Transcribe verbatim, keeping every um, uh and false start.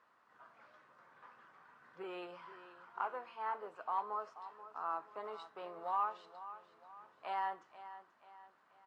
The other hand is almost uh, finished being washed, and